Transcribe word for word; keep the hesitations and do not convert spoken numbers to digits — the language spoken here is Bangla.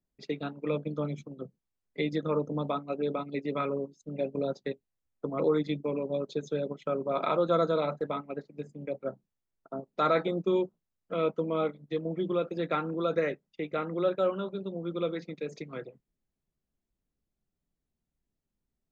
সেই গানগুলো কিন্তু অনেক সুন্দর। এই যে ধরো তোমার বাংলাদেশ বাংলা যে ভালো সিঙ্গার গুলো আছে, তোমার অরিজিৎ বলো বা হচ্ছে শ্রেয়া ঘোষাল বা আরো যারা যারা আছে বাংলাদেশের যে সিঙ্গাররা, তারা কিন্তু আহ, তোমার যে মুভিগুলোতে যে গানগুলা দেয় সেই গানগুলোর কারণেও কিন্তু মুভিগুলো বেশ ইন্টারেস্টিং হয়ে যায়।